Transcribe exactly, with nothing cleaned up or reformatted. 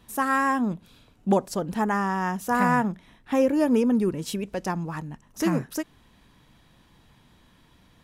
สร้างบทสนทนาสร้างให้เรื่องนี้มันอยู่ในชีวิตประจำวันอ่ะซึ่งซึ่ง